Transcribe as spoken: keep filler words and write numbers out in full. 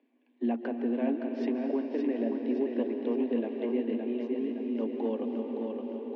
La catedral se encuentra en el antiguo territorio de la Feria de Nizhny Novgorod.